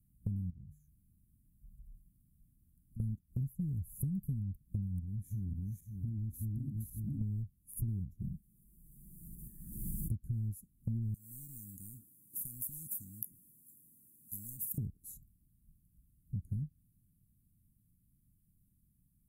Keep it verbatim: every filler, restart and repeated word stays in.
in English. And if you are thinking in English, you will speak more fluently. Because you are no longer translating in your thoughts. Okay?